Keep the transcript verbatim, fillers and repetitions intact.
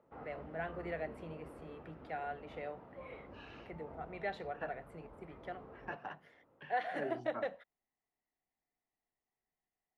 Beh, un branco di ragazzini che si picchia al liceo. Che devo fare? Mi piace guardare ragazzini che si picchiano. Eh, ci sta.